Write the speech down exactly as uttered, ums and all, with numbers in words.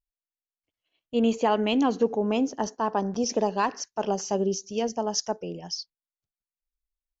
Inicialment els documents estaven disgregats per les sagristies de les capelles.